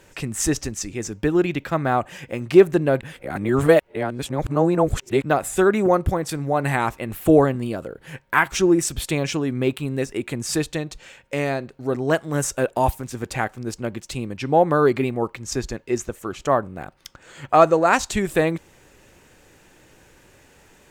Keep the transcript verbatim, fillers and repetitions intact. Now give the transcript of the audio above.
consistency, his ability to come out and give the Nuggets not thirty-one points in one half and four in the other, actually substantially making this a consistent and relentless offensive attack from this Nuggets team. And Jamal Murray getting more consistent is the first start in that. Uh, the last two things